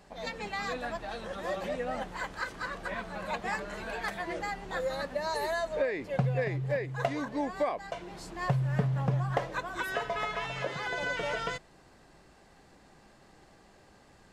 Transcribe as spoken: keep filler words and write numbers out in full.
Hey, hey, hey, you goof up.